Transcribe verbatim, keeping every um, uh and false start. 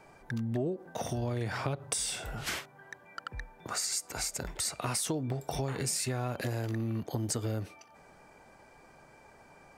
Bokroi hat... Was ist das denn? Ach so, Bokroi ist ja ähm, unsere...